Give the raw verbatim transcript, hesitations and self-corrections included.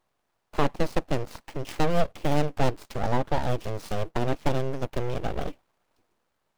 Participants contribute canned goods to a local agency benefiting the community.